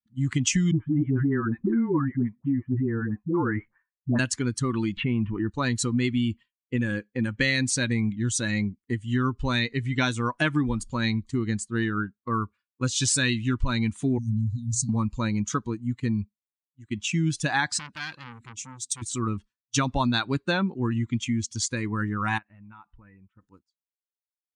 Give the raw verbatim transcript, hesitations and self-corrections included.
you can choose to either hear it in two or you can choose to hear it in three. And that's going to totally change what you're playing. So maybe in a in a band setting, you're saying if you're playing, if you guys are, everyone's playing two against three, or or let's just say you're playing in four and you hear someone playing in triplet, you can you can choose to accent that, and you can choose to sort of jump on that with them, or you can choose to stay where you're at and not play in triplets.